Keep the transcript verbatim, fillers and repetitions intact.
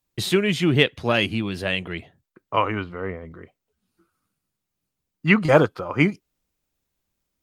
As soon as you hit play, he was angry. Oh, he was very angry. You get it, though. He